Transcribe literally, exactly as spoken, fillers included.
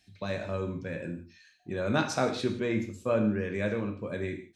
play at home a bit, and you know, and that's how it should be, for fun, really. I don't want to put any